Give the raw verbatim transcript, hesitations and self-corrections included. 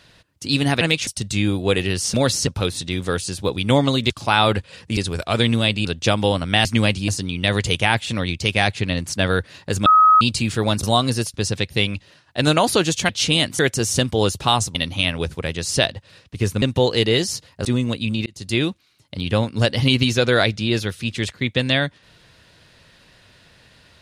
to even have it make sure to do what it is more supposed to do versus what we normally do. Cloud these with other new ideas, a jumble and a mass new ideas, and you never take action, or you take action and it's never as much need to for once, as long as it's a specific thing. And then also just try to chance it's as simple as possible in hand with what I just said, because the simple it is as doing what you need it to do, and you don't let any of these other ideas or features creep in there,